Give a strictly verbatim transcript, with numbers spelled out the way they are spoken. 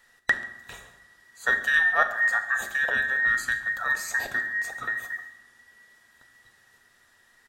Seitdem hat unser Befehl regelmäßig mit Aussicht zu kämpfen.